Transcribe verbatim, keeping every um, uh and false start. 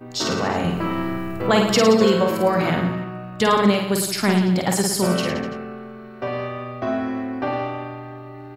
away. Like Jolie before him, Dominic was trained as a soldier.